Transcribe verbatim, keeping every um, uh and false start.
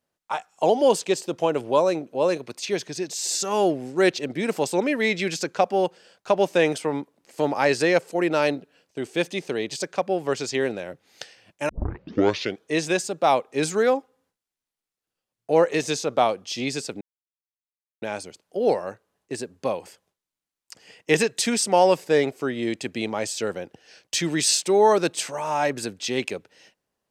I almost gets to the point of welling welling up with tears because it's so rich and beautiful. So let me read you just a couple couple things from, from Isaiah forty-nine through fifty-three, just a couple verses here and there. And question, is this about Israel or is this about Jesus of Nazareth? Or is it both? Is it too small a thing for you to be my servant, to restore the tribes of Jacob